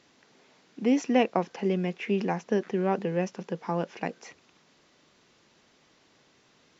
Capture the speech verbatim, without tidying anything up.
this lack of telemetry lasted throughout the rest of the powered flight